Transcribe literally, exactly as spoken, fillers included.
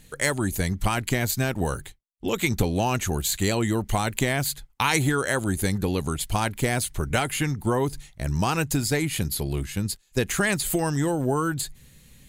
Everything Podcast Network. Looking to launch or scale your podcast? I Hear Everything delivers podcast production, growth, and monetization solutions that transform your words